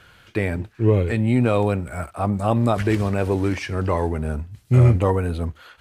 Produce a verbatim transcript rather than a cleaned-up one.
understand. Right. And you know, and I'm I'm not big on evolution or Darwinian, mm-hmm. uh, Darwinism,